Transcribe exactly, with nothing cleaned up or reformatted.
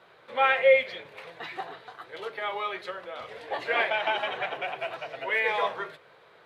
My agent. And look how well he turned out. That's right. Well,